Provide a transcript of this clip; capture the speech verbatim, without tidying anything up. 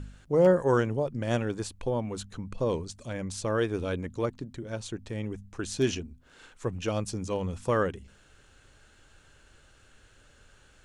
Where or in what manner this poem was composed, I am sorry that I neglected to ascertain with precision from Johnson's own authority.